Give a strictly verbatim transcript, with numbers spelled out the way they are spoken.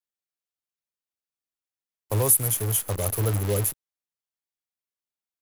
خلاص ماشي يا باشا، هبعتهولك دلوقتي.